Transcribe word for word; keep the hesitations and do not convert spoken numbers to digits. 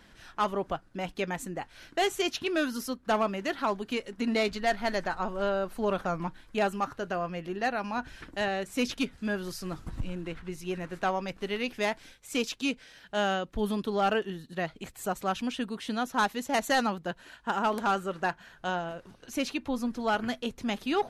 Avropa məhkəməsində. Və seçki mövzusu davam edir. Halbuki dinləyicilər hələ də e, Flora xanıma yazmaqda davam edirlər, amma e, seçki mövzusunu indi biz yenə də davam etdiririk və seçki e, pozuntuları üzrə ixtisaslaşmış hüquqşünas Hafiz Həsənovdur hal-hazırda. E, seçki pozuntularını etmək yox,